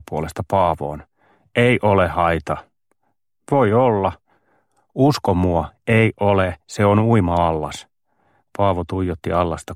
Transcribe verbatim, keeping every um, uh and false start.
puolesta Paavoon. Ei ole haita. Voi olla. Usko mua, ei ole. Se on uima-allas. Paavo tuijotti allasta